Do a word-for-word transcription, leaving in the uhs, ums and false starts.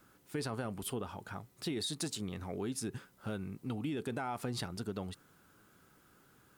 非常非常不错的好康。这也是这几年我一直很努力的跟大家分享这个东西。